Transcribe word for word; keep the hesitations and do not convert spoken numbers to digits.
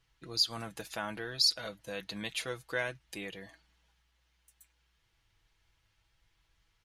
He was one of the founders of the Dimitrovgrad Theatre.